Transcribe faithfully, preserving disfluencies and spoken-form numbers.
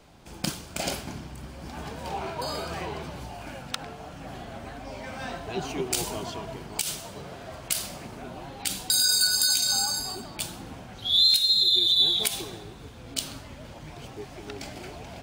Let's shoot more about something.